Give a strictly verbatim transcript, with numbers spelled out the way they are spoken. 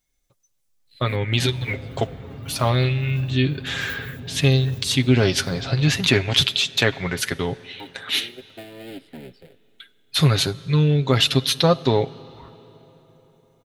あの、水、こ、さんじゅっセンチぐらいですかね。さんじゅっセンチよりもうちょっとちっちゃい雲ですけど、そうなんですよ。のが一つと、あと、